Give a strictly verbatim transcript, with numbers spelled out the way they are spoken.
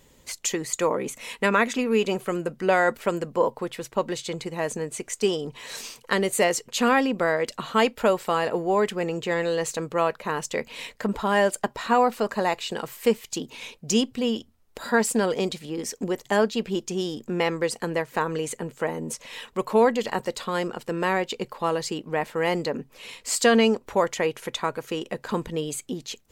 true stories. Now, I'm actually reading from the blurb from the book, which was published in two thousand sixteen. And it says, Charlie Bird, a high-profile, award-winning journalist and broadcaster, compiles a powerful collection of fifty deeply personal interviews with L G B T members and their families and friends, recorded at the time of the marriage equality referendum. Stunning portrait photography accompanies each